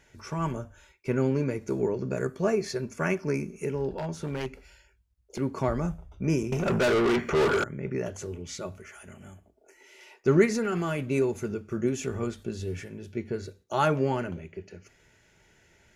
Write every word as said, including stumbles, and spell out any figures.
Trauma can only make the world a better place. And frankly, it'll also make, through karma, me a better reporter. Maybe that's a little selfish, I don't know. The reason I'm ideal for the producer-host position is because I want to make a difference.